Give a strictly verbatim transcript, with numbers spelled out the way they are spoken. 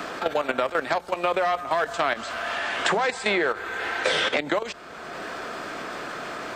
one another and help one another out in hard times. Twice a year in Goshen.